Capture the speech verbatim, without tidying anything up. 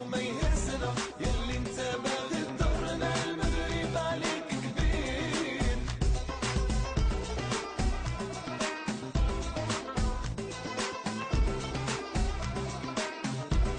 ما يهزنا يلي انت باغي دورنا المغرب عليك كبير.